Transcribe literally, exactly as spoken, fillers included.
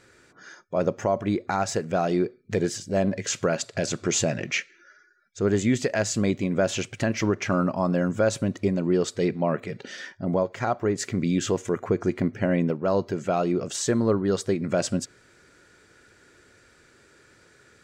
by the property asset value that is then expressed as a percentage. So it is used to estimate the investor's potential return on their investment in the real estate market. And while cap rates can be useful for quickly comparing the relative value of similar real estate investments,